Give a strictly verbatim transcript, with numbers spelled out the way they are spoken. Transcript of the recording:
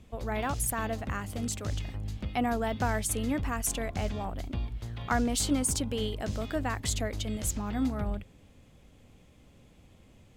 right outside of Athens, Georgia, and are led by our senior pastor, Ed Walden. Our mission is to be a Book of Acts church in this modern world.